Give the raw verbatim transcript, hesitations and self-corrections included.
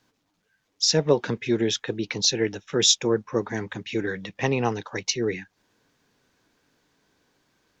Several computers could be considered the first stored program computer, depending on the criteria.